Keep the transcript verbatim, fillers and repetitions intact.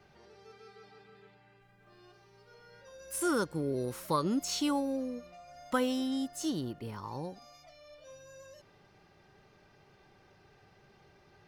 自古逢秋悲寂寥。